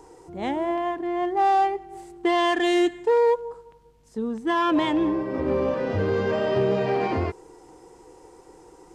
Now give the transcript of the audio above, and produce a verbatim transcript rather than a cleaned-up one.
Der letzte Rückzug zusammen.